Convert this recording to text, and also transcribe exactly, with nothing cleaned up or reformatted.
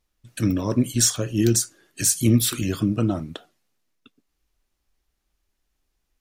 Im Norden Israels ist ihm zu Ehren benannt.